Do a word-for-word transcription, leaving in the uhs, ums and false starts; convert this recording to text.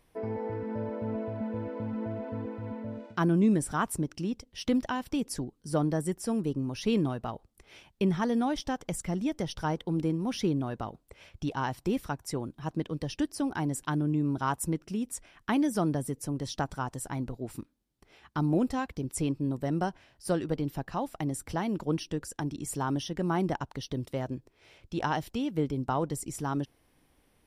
Anonymes Ratsmitglied stimmt AfD zu, Sondersitzung wegen Moscheenneubau. In Halle-Neustadt eskaliert der Streit um den Moscheenneubau. Die AfD-Fraktion hat mit Unterstützung eines anonymen Ratsmitglieds eine Sondersitzung des Stadtrates einberufen. Am Montag, dem zehnten November, soll über den Verkauf eines kleinen Grundstücks an die islamische Gemeinde abgestimmt werden. Die AfD will den Bau des islamischen